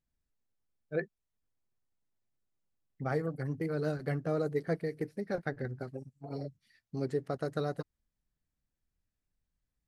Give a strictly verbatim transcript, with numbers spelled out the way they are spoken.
अरे भाई, वो घंटी वाला घंटा वाला देखा क्या, कितने का था घंटा वो? मैं- मुझे पता चला था।